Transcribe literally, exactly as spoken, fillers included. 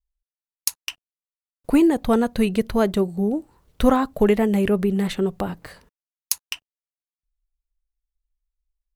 Kwĩna twana tũingĩ twa njogu tũrakũrĩra Nairobi National Park.